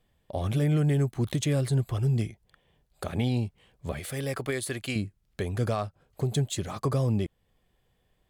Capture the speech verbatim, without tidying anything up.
ఆన్లైన్లో నేను పూర్తి చేయాల్సిన పనుంది, కానీ వైఫై లేకపోయేసరికి బెంగగా, కొంచెం చిరాకుగా ఉంది.